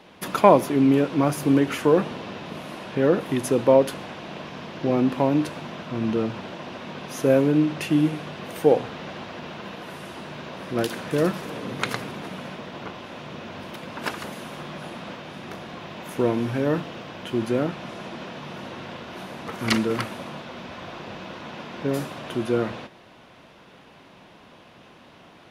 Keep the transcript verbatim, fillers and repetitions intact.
Of course, you must make sure here it's about one point seventy-four, like here. From here to there, and uh, here to there.